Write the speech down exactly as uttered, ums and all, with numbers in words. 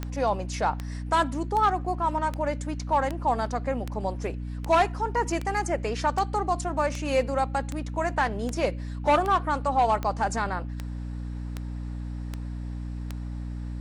অমিত শাহ তার দ্রুত আরোগ্য কামনা করে টুইট করেন কর্ণাটকের মুখ্যমন্ত্রী। কয়েক ঘন্টা যেতে না যেতেই সাতাত্তর বছর বয়সী ইয়েদুরাপ্পা টুইট করে তার নিজের করোনা আক্রান্ত হওয়ার কথা জানান।